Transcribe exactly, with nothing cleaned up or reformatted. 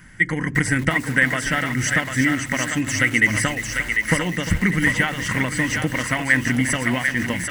Com o representante da Embaixada dos Estados Unidos para Assuntos da Guiné-Bissau, falou das privilegiadas relações de cooperação entre Bissau e Washington.